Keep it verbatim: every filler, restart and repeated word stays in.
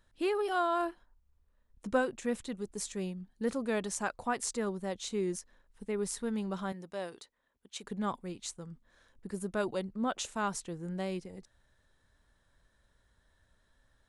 Here we are! The boat drifted with the stream. Little Gerda sat quite still without shoes, for they were swimming behind the boat, but she could not reach them, because the boat went much faster than they did.